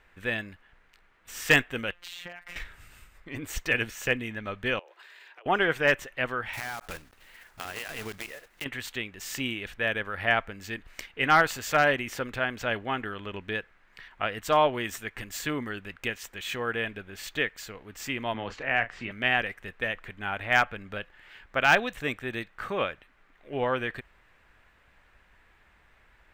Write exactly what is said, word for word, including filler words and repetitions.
then sent them a check instead of sending them a bill. I wonder if that's ever happened. Uh, it would be interesting to see if that ever happens. In, in our society, sometimes I wonder a little bit. Uh, it's always the consumer that gets the short end of the stick, so it would seem almost axiomatic that that could not happen. But, but I would think that it could, or there could